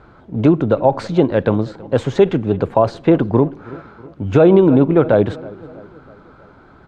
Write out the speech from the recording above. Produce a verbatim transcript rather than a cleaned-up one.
due to the oxygen atoms associated with the phosphate group joining nucleotides